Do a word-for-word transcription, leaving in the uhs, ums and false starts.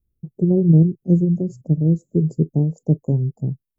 Actualment és un dels carrers principals de Conca.